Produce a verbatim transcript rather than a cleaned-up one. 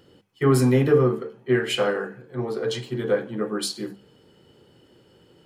He was a native of Ayrshire and was educated at University of